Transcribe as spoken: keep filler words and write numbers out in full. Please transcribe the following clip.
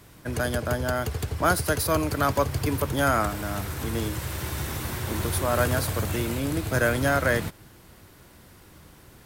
Tanya-tanya, Mas cek sound knalpot kimpetnya. Nah ini untuk suaranya seperti ini. Ini barangnya red